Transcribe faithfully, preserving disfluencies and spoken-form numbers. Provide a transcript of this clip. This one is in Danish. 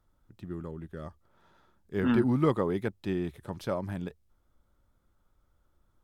de vil ulovliggøre. Øh, mm. Det udelukker jo ikke, at det kan komme til at omhandle